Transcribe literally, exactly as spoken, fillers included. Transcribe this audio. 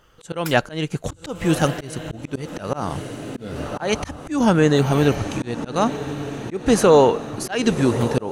처럼 약간 이렇게 쿼터 뷰 상태에서 보기도 했다가 네. 아예 탑뷰 화면의 화면으로 바뀌기도 했다가 옆에서 사이드 뷰 형태로